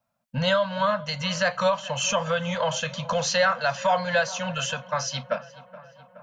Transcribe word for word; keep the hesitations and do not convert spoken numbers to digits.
Néanmoins, des désaccords sont survenus en ce qui concerne la formulation de ce principe.